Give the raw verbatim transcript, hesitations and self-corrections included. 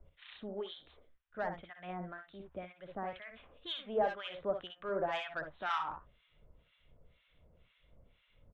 Sweet, grunted a man-monkey standing beside her. He's the ugliest-looking brute I ever saw.